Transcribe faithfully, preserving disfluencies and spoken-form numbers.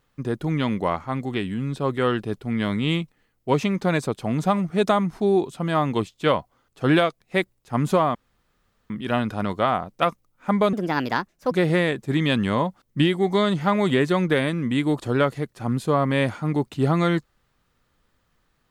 대통령과 한국의 윤석열 대통령이 워싱턴에서 정상회담 후 서명한 것이죠. 전략 핵 잠수함이라는 단어가 딱 한 번 등장합니다. 소개해 드리면요. 미국은 향후 예정된 미국 전략 핵 잠수함의 한국 기항을